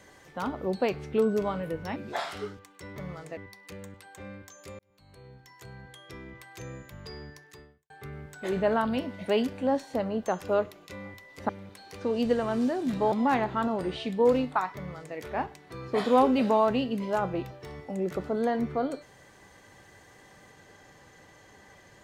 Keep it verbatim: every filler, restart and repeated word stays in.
தான் ரொம்ப எக்ஸ்க்ளூசிவான டிசைன். வந்து இதெல்லாமே வெயிட்லெஸ் செமி டசர். ஸோ இதில் வந்து ரொம்ப அழகான ஒரு ஷிபோரி பேட்டர்ன் வந்திருக்கு. ஸோ த்ரூ அவுட் தி பாடி இதுதான் அப்படி உங்களுக்கு ஃபுல் அண்ட் ஃபுல்